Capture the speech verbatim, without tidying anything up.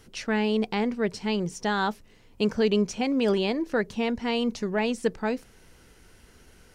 train and retain staff, including ten million dollars for a campaign to raise the profile